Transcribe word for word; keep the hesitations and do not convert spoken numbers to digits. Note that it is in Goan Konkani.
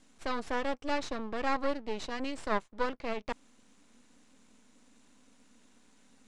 संवसारांतल्या शंबरा वयर देशांनी सॉफ्टबॉल खेळटात.